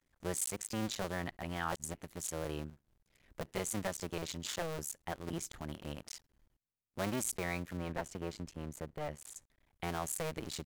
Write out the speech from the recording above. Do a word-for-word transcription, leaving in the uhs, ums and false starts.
with sixteen children hanging out at the facility, but this investigation shows at least twenty-eight. Wendy Spearing from the investigation team said this, and I'll say that you should